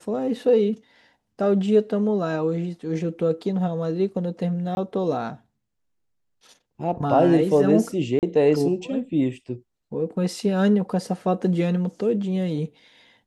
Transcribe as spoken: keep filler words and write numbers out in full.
Foi isso aí. Tal dia tamo lá. Hoje, hoje eu tô aqui no Real Madrid, quando eu terminar eu tô lá. Rapaz, ele Mas falou é um. desse jeito, é isso eu não tinha Foi, visto. foi com esse ânimo, com essa falta de ânimo todinha aí.